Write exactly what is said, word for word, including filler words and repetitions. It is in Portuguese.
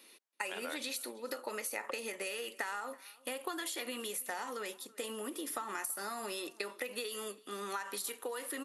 Aí, livro de estudo, eu comecei a perder e tal. E aí, quando eu chego em Miss Dalloway, que tem muita informação, e eu peguei um, um lápis de cor e fui